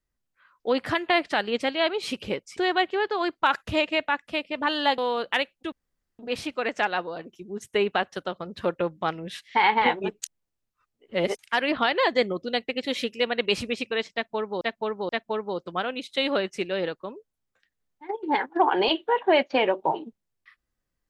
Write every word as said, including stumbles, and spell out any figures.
ওইখানটায় চালিয়ে চালিয়ে আমি শিখেছি। তো এবার কি বলতো, ওই পাক খেয়ে খেয়ে পাক খেয়ে খেয়ে ভালো লাগলো, আরেকটু বেশি করে চালাবো আর কি, বুঝতেই পারছো তখন ছোট মানুষ, হ্যাঁ হ্যাঁ খুব ইচ্ছে। আর ওই হয় না যে নতুন একটা কিছু শিখলে মানে বেশি বেশি করে সেটা করবো এটা করবো এটা করবো, তোমারও নিশ্চয়ই হয়েছিল এরকম। হ্যাঁ হ্যাঁ, আমার অনেকবার হয়েছে এরকম।